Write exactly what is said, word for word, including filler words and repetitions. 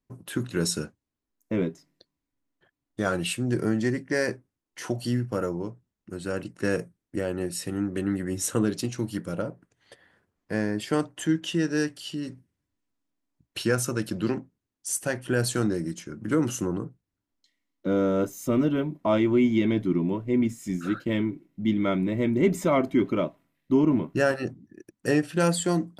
Türk lirası. Evet. Yani şimdi öncelikle çok iyi bir para bu. Özellikle yani senin benim gibi insanlar için çok iyi para. Ee, şu an Türkiye'deki piyasadaki durum stagflasyon diye geçiyor. Biliyor musun onu? Ee, sanırım ayvayı yeme durumu hem işsizlik hem bilmem ne hem de hepsi artıyor kral. Doğru mu? Yani enflasyon